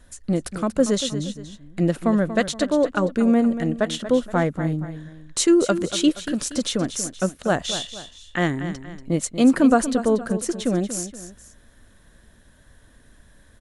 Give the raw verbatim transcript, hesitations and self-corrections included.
in its composition in the form of vegetable albumin and vegetable fibrine, two of the chief constituents of flesh, and in its incombustible constituents,